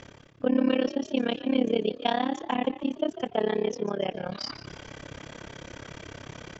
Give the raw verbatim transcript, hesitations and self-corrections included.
con numerosas imágenes dedicadas a artistas catalanes modernos.